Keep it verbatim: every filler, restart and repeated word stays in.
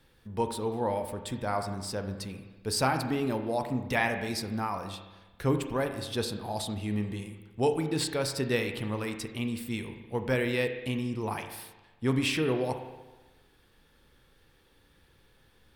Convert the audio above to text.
books overall for two thousand seventeen. Besides being a walking database of knowledge, Coach Brett is just an awesome human being. What we discuss today can relate to any field, or better yet, any life. You'll be sure to walk